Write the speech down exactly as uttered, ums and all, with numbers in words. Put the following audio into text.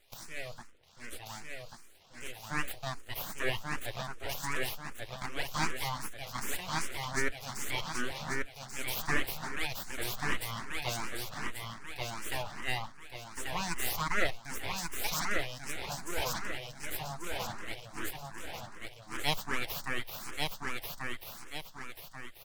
That's where it starts. That's where it starts. That's where it starts.